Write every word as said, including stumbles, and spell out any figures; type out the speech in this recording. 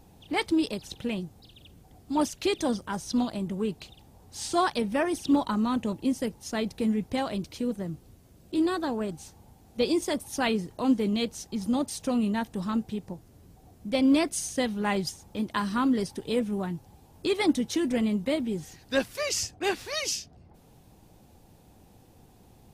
Let me explain. Mosquitoes are small and weak, so a very small amount of insecticide can repel and kill them. In other words, the insecticide on the nets is not strong enough to harm people. The nets save lives and are harmless to everyone, even to children and babies. The fish! The fish!